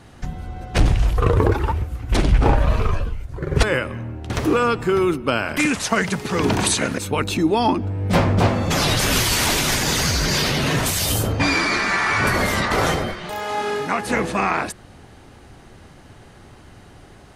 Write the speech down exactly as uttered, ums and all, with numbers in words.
Well, look who's back. You tried to prove, sir. That's what you want. Not so fast.